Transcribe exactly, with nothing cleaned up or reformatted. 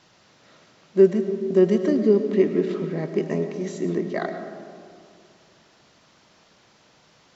The, the little girl played with her rabbit and geese in the yard.